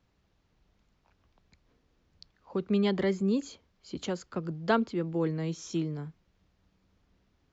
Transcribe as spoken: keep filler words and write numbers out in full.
хоть меня дразнить сейчас как дам тебе больно и сильно